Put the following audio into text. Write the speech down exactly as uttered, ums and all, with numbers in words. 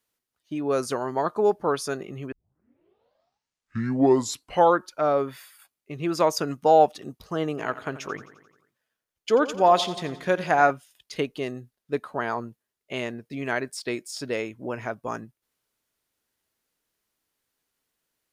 He was a remarkable person, and he was he was part of, and he was also involved in planning our country. George Washington could have taken the crown, and the United States today would have won.